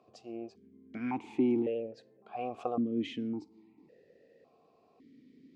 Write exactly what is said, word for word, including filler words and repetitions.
bad feelings, painful emotions.